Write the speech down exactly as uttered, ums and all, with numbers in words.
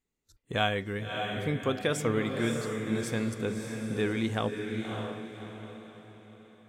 Yeah, I agree. I think podcasts are really good in the sense that they really help